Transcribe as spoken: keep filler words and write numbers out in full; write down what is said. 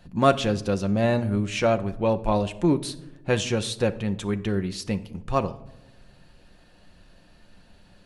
much as does a man who, shod with well-polished boots, has just stepped into a dirty, stinking puddle.